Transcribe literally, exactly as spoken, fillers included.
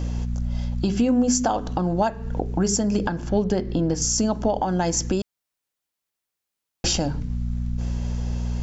If you missed out on what recently unfolded in the Singapore online space,